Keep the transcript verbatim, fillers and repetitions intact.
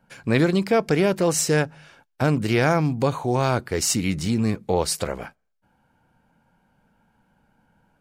наверняка прятался Андриам-Бахуака середины острова.